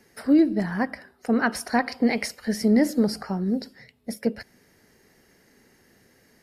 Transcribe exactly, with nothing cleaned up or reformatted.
Frühwerk vom abstrakten Expressionismus kommend, ist geprägt